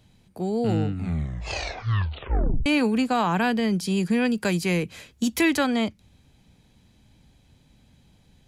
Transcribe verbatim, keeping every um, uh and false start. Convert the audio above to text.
음. 네, 우리가 알아야 되는지. 그러니까 이제 이틀 전에